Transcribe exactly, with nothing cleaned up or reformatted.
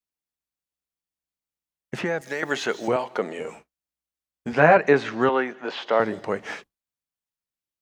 if you have neighbors that welcome you, that is really the starting point.